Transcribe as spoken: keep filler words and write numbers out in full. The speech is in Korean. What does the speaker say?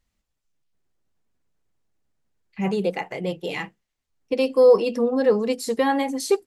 다리를 갖다 네 개야. 그리고 이 동물을 우리 주변에서 쉽게